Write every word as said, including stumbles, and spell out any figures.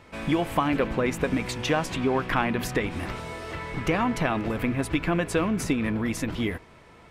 you'll find a place that makes just your kind of statement. Downtown living has become its own scene in recent years.